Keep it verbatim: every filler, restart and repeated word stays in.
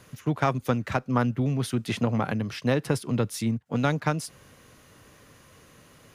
Flughafen von Kathmandu musst du dich nochmal einem Schnelltest unterziehen und dann kannst